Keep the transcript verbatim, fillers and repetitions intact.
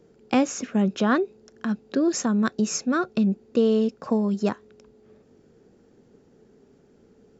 S. Rajan, Abdul Samad Ismail and Tay Koh Yat.